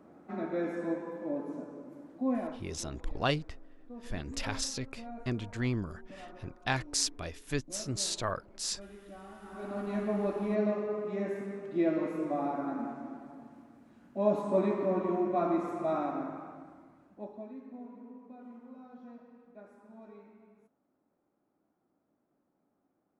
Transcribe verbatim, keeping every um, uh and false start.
He is unpolite, fantastic, and a dreamer, and acts by fits and starts.